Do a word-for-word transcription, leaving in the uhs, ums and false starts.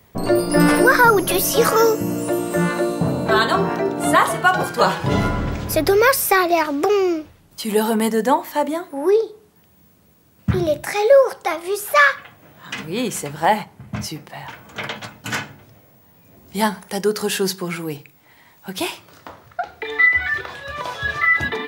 Waouh, du sirop! Ah non, ça c'est pas pour toi. C'est dommage, ça a l'air bon. Tu le remets dedans, Fabien? Oui. Il est très lourd, t'as vu ça? Oui, c'est vrai. Super. Bien, t'as d'autres choses pour jouer. Ok?